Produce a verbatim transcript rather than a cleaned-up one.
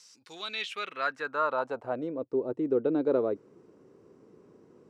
ಭುವನೇಶ್ವರ್ ರಾಜ್ಯದ ರಾಜಧಾನಿ ಮತ್ತು ಅತಿದೊಡ್ಡ ನಗರವಾಗಿದೆ.